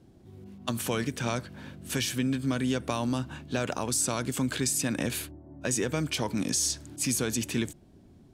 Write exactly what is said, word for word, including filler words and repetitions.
Am Folgetag verschwindet Maria Baumer laut Aussage von Christian F., als er beim Joggen ist. Sie soll sich telefonieren.